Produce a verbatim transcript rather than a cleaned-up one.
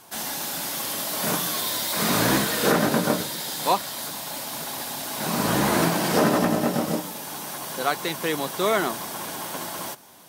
Ó. Será que tem freio motor, não?